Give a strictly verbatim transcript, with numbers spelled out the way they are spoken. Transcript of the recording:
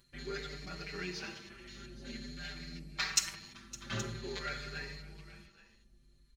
He works with Mother Teresa in um, Poor over there.